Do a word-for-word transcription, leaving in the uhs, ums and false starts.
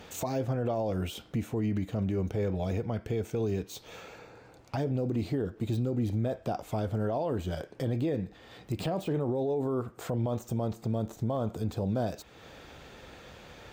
five hundred dollars before you become due and payable. I hit my pay affiliates. I have nobody here because nobody's met that five hundred dollars yet. And again, the accounts are going to roll over from month to month to month to month until met.